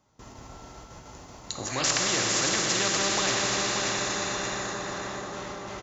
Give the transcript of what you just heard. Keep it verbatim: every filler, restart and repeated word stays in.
В Москве салют девятого мая.